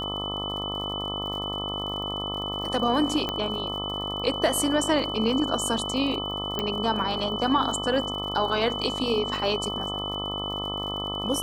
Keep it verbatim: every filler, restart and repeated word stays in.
طب هو انت يعني ايه التأثير مثلا اللي انت اتأثرتيه من الجامعة؟ يعني الجامعة أثرت أو غيرت ايه في في حياتك مثلا؟